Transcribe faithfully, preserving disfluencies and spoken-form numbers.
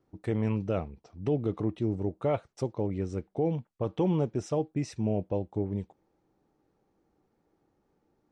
Комендант долго крутил в руках, цокал языком, потом написал письмо полковнику.